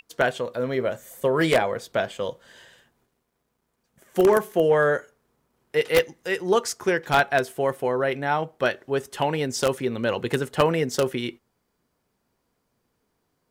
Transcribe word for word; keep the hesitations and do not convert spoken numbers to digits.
special, and then we have a three-hour special. four four, it, it it looks clear-cut as four four right now, but with Tony and Sophie in the middle. Because if Tony and Sophie